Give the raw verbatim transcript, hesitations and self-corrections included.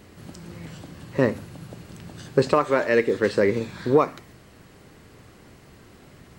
Hey, let's talk about etiquette for a second. What?